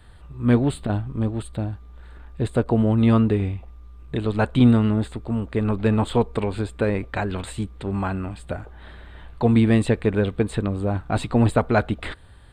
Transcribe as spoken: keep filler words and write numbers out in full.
me gusta, me gusta esta como unión de, de los latinos, ¿no? Esto como que nos, de nosotros, este calorcito humano, esta convivencia que de repente se nos da, así como esta plática.